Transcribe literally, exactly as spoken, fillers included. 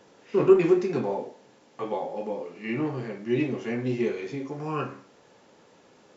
no don't even think about about about you know building a family here I say come on